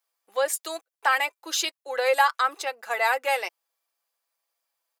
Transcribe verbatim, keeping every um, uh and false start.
वस्तूंक ताणें कुशीक उडयला आमचें घड्याळ गेलें.